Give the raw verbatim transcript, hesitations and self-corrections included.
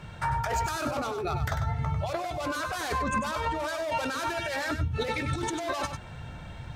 Star बनाऊंगा। और वो बनाता है, कुछ बाप जो है वो बना देते हैं, लेकिन कुछ लोग